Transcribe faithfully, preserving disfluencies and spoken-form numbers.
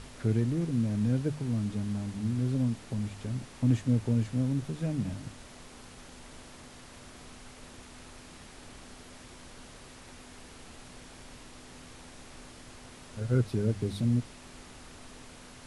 Köreliyorum yani. Nerede kullanacağım ben bunu? Ne zaman konuşacağım? Konuşmaya konuşmaya unutacağım yani. Evet ya, kesinlikle.